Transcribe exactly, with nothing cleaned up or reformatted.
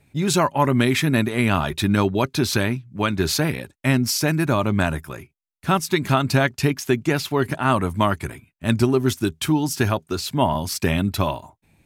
Use our automation and A I to know what to say, when to say it, and send it automatically. Constant Contact takes the guesswork out of marketing and delivers the tools to help the small stand tall.